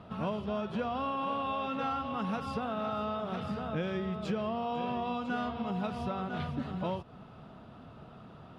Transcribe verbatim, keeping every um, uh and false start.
آقا جانم حسن ای جانم حسن